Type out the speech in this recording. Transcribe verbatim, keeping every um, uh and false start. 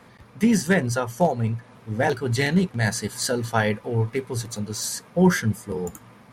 These vents are forming volcanogenic massive sulfide ore deposits on the ocean floor.